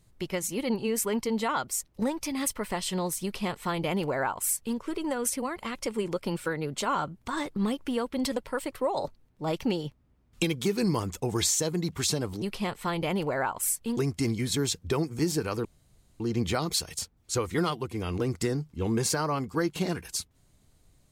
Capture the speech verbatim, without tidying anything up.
Because you didn't use LinkedIn Jobs. LinkedIn has professionals you can't find anywhere else, including those who aren't actively looking for a new job, but might be open to the perfect role, like me. In a given month, over seventy percent of you can't find anywhere else. In- LinkedIn users don't visit other leading job sites. So if you're not looking on LinkedIn, you'll miss out on great candidates